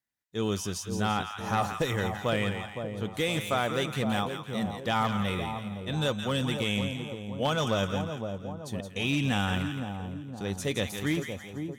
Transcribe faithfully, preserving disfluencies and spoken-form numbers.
It was just it was not just how they were playing. playing. So game five, they came out and dominated. Ended up winning the game one eleven to eighty-nine. So they take a three